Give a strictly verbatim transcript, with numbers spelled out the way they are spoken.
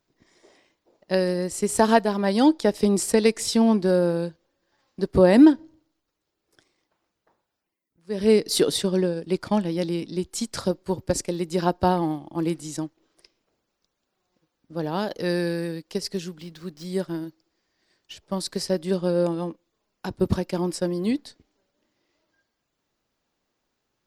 Euh, c'est Sarah Darmaillan qui a fait une sélection de, de poèmes. Vous verrez sur, sur le, l'écran, là, il y a les, les titres pour, parce qu'elle ne les dira pas en, en les disant. Voilà. Euh, qu'est-ce que j'oublie de vous dire? Je pense que ça dure euh, à peu près quarante-cinq minutes.